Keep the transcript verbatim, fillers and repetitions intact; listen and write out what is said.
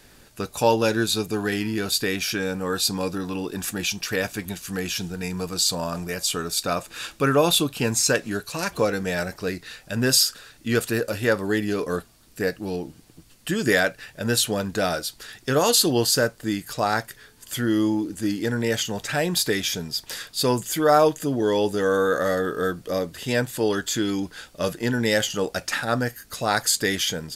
the call letters of the radio station or some other little information, traffic information, the name of a song, that sort of stuff. But it also can set your clock automatically, and this, you have to have a radio or that will do that, and this one does. It also will set the clock through the international time stations. So throughout the world there are, are, are a handful or two of international atomic clock stations.